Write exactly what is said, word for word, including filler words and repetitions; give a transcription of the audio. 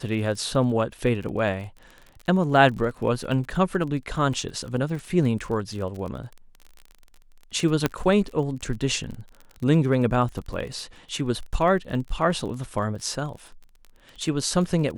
had somewhat faded away, Emma Ladbruk was uncomfortably conscious of another feeling towards the old woman. She was a quaint old tradition, lingering about the place. She was part and parcel of the farm itself. She was something at